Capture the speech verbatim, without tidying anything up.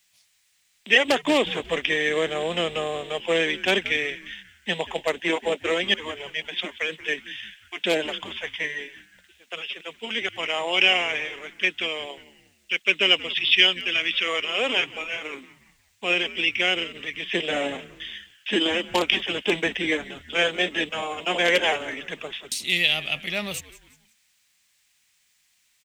de ambas cosas, porque bueno, uno no, no puede evitar que hemos compartido cuatro años y bueno, a mí me sorprende muchas de las cosas que se están haciendo públicas. Por ahora eh, respeto, respeto la posición de la vicegobernadora de poder, poder explicar de qué se la... Se la, por qué se lo está investigando. Realmente no, no me agrada que esté pasando. Sí, apelamos